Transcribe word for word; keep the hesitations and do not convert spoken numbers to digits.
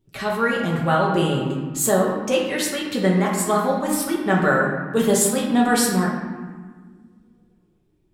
Recovery and well-being. So take your sleep to the next level with Sleep Number. With a Sleep Number smart